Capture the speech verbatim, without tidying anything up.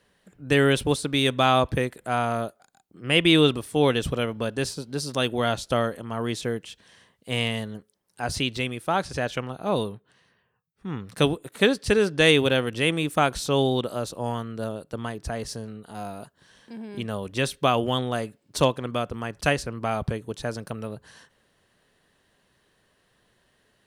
there was supposed to be a biopic. Uh, maybe it was before this, whatever. But this is this is like where I start in my research, and I see Jamie Foxx attached. I'm like, oh, hmm. Cause, cause to this day, whatever, Jamie Foxx sold us on the the Mike Tyson. Uh, mm-hmm. You know, just by one like talking about the Mike Tyson biopic, which hasn't come to.